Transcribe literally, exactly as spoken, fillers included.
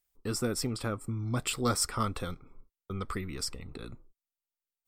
is that it seems to have much less content than the previous game did.